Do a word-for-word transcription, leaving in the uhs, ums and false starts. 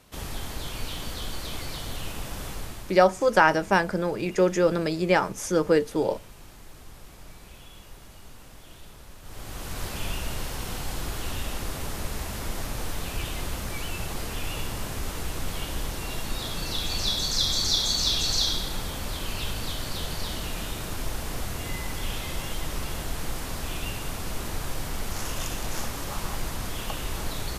比较复杂的饭，可能我一周只有那么一两次会做。